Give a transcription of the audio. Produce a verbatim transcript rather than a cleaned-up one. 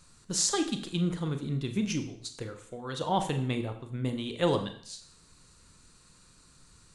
The psychic income of individuals, therefore, is often made up of many elements.